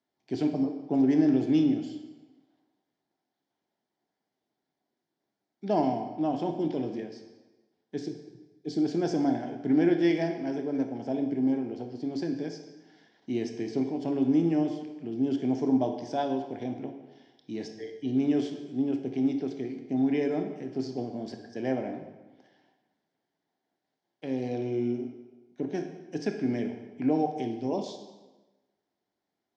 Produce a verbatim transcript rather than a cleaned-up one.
que son cuando, cuando vienen los niños. No, no, son juntos los días. Es, es, es una semana. Primero llegan, me das de cuenta como salen primero los santos inocentes, y este, son, son los niños, los niños que no fueron bautizados, por ejemplo, y, este, y niños, niños pequeñitos que, que murieron, entonces cuando, cuando se celebran. El, creo que es el primero, y luego el dos,